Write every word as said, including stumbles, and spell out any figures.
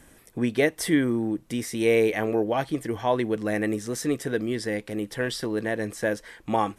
we get to D C A and we're walking through Hollywoodland, and he's listening to the music, and he turns to Lynette and says, "Mom,